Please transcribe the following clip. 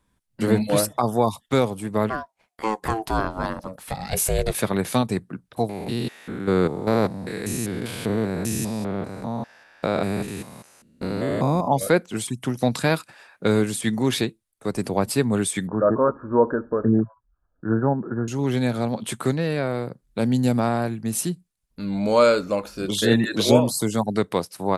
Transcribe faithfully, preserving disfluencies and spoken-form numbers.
Je vais plus Ouais. avoir peur du ballon que comme toi, voilà. Donc, enfin, essayer de faire les feintes et provoquer le. Euh, moi, en Ouais. fait, je suis tout le contraire. Euh, je suis gaucher. Toi, t'es droitier. Moi, je suis gaucher. D'accord, tu joues à quel poste? Et Je joue, je joue généralement. Tu connais euh, la Yamal, Messi? Moi, donc c'est J'aime, ailier j'aime droit. ce genre de poste. Voilà.